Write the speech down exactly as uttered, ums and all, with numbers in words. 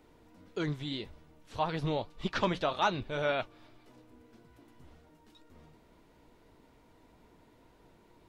Irgendwie. Frage ist nur, wie komme ich da ran?